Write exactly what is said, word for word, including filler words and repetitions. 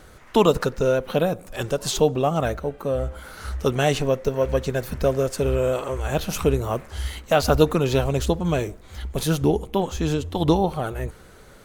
Totdat ik het uh, heb gered. En dat is zo belangrijk. Ook uh, dat meisje wat, wat, wat je net vertelde, dat ze uh, een hersenschudding had. Ja, ze had ook kunnen zeggen, van ik stop ermee. Maar ze is, door, toch, ze is toch doorgegaan. En